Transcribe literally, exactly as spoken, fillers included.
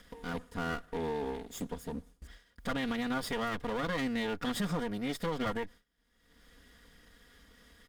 a esta eh, situación. También mañana se va a aprobar en el Consejo de Ministros la de